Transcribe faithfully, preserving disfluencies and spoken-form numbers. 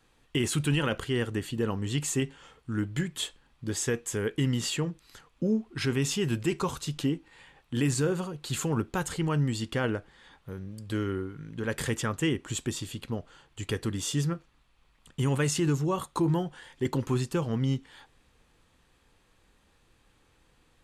Et soutenir la prière des fidèles en musique, c'est le but de cette émission où je vais essayer de décortiquer les œuvres qui font le patrimoine musical de, de la chrétienté et plus spécifiquement du catholicisme. Et on va essayer de voir comment les compositeurs ont mis